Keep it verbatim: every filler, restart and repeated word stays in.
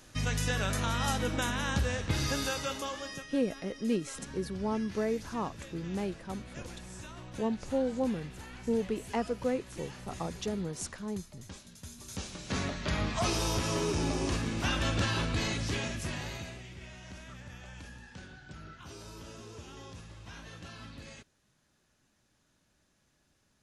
Here at least is one brave heart we may comfort, one poor woman who will be ever grateful for our generous kindness.